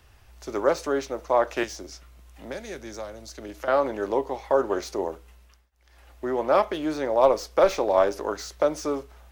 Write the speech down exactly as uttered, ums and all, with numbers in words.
to the restoration of clock cases. Many of these items can be found in your local hardware store. We will not be using a lot of specialized or expensive